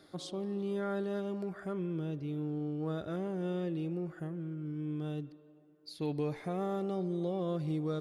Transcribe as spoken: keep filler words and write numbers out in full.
صل على محمد وآل محمد. سبحان الله